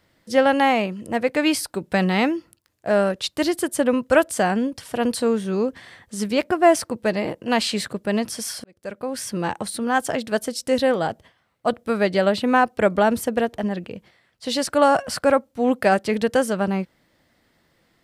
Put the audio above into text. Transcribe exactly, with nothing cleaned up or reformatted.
Dělené na věkové skupiny, čtyřicet sedm procent Francouzů z věkové skupiny, naší skupiny, co s Viktorkou jsme, osmnáct až dvacet čtyři let, odpovědělo, že má problém sebrat energii, což je skoro, skoro půlka těch dotazovaných.